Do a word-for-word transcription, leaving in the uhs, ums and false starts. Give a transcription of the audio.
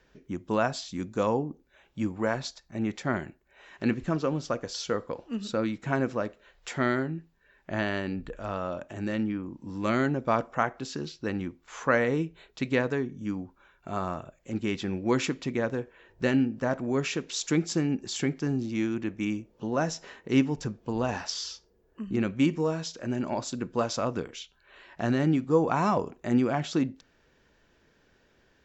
You bless, you go, you rest, and you turn. And it becomes almost like a circle. Mm-hmm. So you kind of like turn, and uh, and then you learn about practices. Then you pray together. You uh, engage in worship together. Then that worship strengthens strengthens you to be blessed, able to bless. Mm-hmm. You know, be blessed, and then also to bless others. And then you go out and you actually